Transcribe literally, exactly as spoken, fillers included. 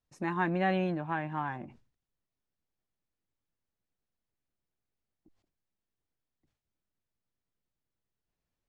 ですね。はい。南インド。はいはい。